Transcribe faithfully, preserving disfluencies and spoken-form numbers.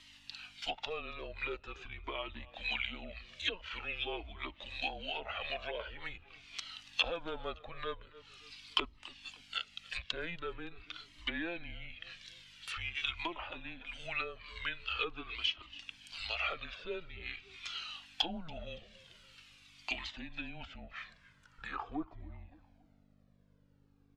فقال لهم لا تثريب عليكم اليوم يغفر الله لكم وهو أرحم الراحمين. هذا ما كنا قد انتهينا من بيانه في المرحلة الأولى من هذا المشهد. المرحلة الثانية قوله قول سيدنا يوسف لإخوته